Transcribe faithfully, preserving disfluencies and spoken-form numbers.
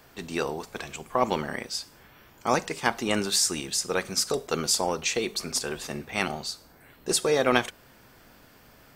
to deal with potential problem areas. I like to cap the ends of sleeves so that I can sculpt them as solid shapes instead of thin panels. This way I don't have to